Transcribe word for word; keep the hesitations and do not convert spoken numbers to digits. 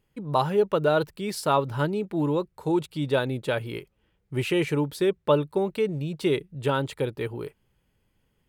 बाह्य पदार्थ की सावधानीपूर्वक खोज की जानी चाहिए, विशेष रूप से पलकों के नीचे जाँच करते हुए।